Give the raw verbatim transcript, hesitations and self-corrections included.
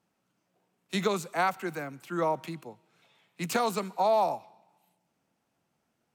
He goes after them through all people. He tells them all